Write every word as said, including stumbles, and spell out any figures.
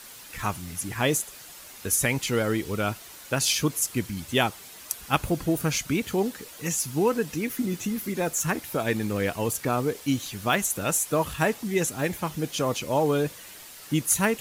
Kavli. Sie heißt The Sanctuary oder das Schutzgebiet. Ja, apropos Verspätung, es wurde definitiv wieder Zeit für eine neue Ausgabe. Ich weiß das, doch halten wir es einfach mit George Orwell. Die Zeit